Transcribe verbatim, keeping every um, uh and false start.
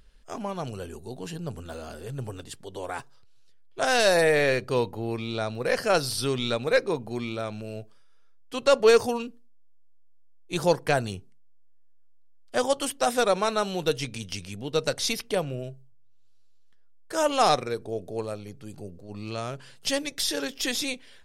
Άμα να μου λέει ο Κόκκος, δεν μπορεί να της πω τώρα. Ρε κοκούλα μου, ρε χαζούλα μου, ρε κοκούλα μου. Τούτα που έχουν οι χορκάνοι. Εγώ τους τα έφερα μάνα μου τα τσικι-τσικι που τα ταξίδια μου. Καλά ρε κοκόλα λέει του η κοκούλα. Και αν ήξερες και εσύ